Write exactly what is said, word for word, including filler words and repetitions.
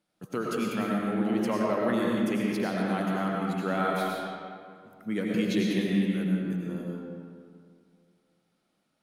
thirteenth round, we're going to be talking about we're going to be taking this guy in the ninth round in these drafts. We got P J Kinney in the